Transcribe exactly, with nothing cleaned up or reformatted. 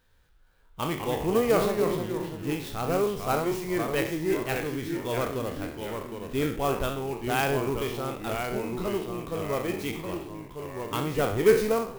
আমি কখনোই আশা করি যে সাধারণ সার্ভিসিং এর প্যাকেজে এত বেশি কভার করা থাকে, তেল পাল্টানো, টায়ারের রোটেশন আর পুঙ্খানুপুঙ্খানুভাবে চেক করা। আমি যা ভেবেছিলাম